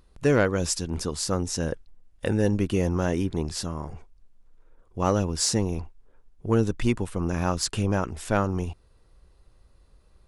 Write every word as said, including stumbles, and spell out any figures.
There I rested until sunset, and then began my evening song. While I was singing, one of the people from the house came out and found me.